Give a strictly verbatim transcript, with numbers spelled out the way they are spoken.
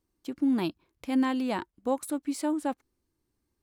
दिन्थिफुंनाय थेनालीआ बक्स अफिसआव जाफुंसारदोंमोन।